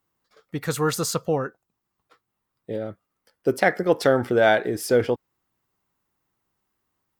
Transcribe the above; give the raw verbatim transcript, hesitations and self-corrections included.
Because where's the support? Yeah. The technical term for that is social.